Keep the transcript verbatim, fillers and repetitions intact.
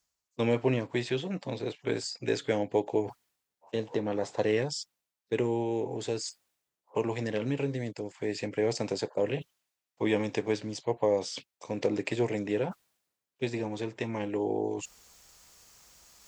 no me ponía juicioso, entonces pues descuidaba un poco el tema de las tareas, pero, o sea, es- por lo general mi rendimiento fue siempre bastante aceptable. Obviamente pues mis papás, con tal de que yo rindiera, pues digamos el tema de los